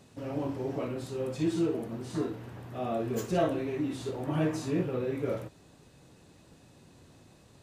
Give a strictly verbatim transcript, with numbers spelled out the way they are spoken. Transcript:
人文博物馆的时候，其实我们是呃有这样的一个意识，我们还结合了一个